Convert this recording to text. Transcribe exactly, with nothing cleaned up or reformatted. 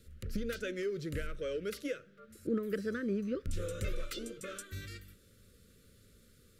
Sina time hiyo ujinga yako ya umesikia? Unaongelea nani hivyo?